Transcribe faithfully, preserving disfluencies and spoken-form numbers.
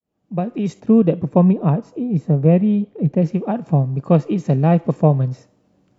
But it's true that performing arts is a very intensive art form because it's a live performance.